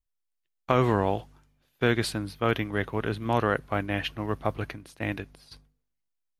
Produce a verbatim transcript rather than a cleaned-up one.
Overall, Ferguson's voting record is moderate by national Republican standards.